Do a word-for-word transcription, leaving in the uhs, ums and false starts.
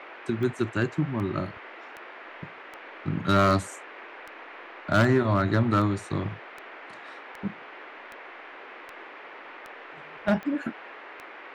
البيتزا بتاعتهم ولا؟ آه س- ايوه جامده قوي الصراحه.